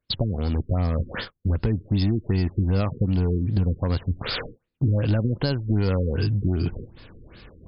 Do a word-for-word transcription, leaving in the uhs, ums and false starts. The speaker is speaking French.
on n'a pas, on n'a pas utilisé ces, ces erreurs comme de, de l'information. L'avantage de, de